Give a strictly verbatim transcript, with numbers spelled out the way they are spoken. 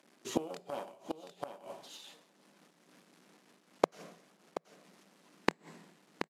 four parts. Four parts.